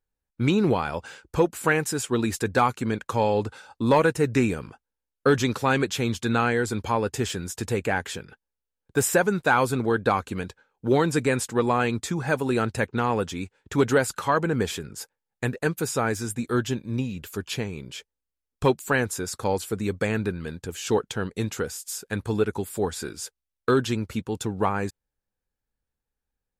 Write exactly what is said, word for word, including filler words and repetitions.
Meanwhile, Pope Francis released a document called Laudate Deum, urging climate change deniers and politicians to take action. The seven thousand word document warns against relying too heavily on technology to address carbon emissions and emphasizes the urgent need for change. Pope Francis calls for the abandonment of short-term interests and political forces, urging people to rise